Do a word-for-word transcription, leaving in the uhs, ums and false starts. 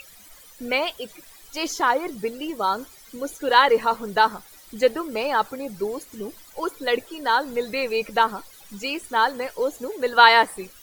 ਮੈਂ ਇੱਕ ਚੇਸ਼ਾਇਰ ਬਿੱਲੀ ਵਾਂਗ ਮੁਸਕਰਾ ਰਿਹਾ ਹੁੰਦਾ ਹਾਂ ਜਦੋਂ ਮੈਂ ਆਪਣੇ ਦੋਸਤ ਨੂੰ ਉਸ ਲੜਕੀ ਨਾਲ ਮਿਲਦੇ ਵੇਖਦਾ ਹਾਂ ਜਿਸ ਨਾਲ ਮੈਂ ਉਸ ਨੂੰ ਮਿਲਵਾਇਆ ਸੀ।